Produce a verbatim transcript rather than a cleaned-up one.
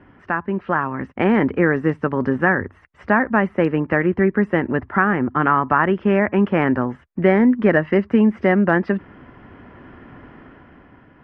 stopping flowers, and irresistible desserts. Start by saving thirty-three percent with Prime on all body care and candles. Then get a fifteen stem bunch of